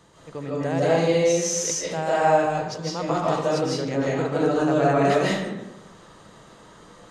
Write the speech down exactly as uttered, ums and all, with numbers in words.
de comentar es esta, se llama pasta sólida, no recuerdo la palabra.